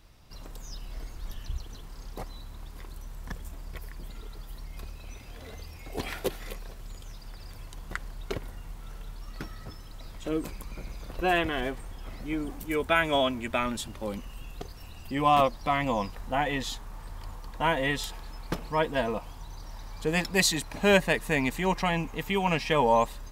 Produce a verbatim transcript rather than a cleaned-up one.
So there now, you, you're bang on your balancing point. You are bang on. That is, that is right there, look. So this, this is perfect thing. If you're trying, if you want to show off,